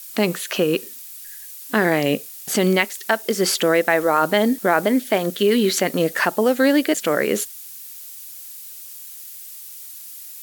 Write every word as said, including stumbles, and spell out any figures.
Thanks, Kate. All right. So next up is a story by Robin. Robin, thank you. You sent me a couple of really good stories.